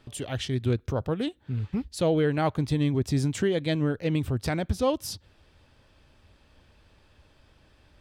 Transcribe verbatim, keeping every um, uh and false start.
to actually do it properly. Mm-hmm. So we're now continuing with season three. Again, we're aiming for ten episodes.